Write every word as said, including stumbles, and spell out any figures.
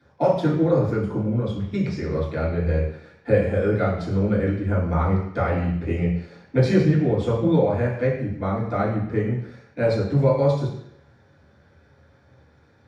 Op til otteoghalvfems kommuner, som helt sikkert også gerne vil have, have, have adgang til nogle af alle de her mange dejlige penge. Mathias Niboer, så udover at have rigtig mange dejlige penge, altså du var også til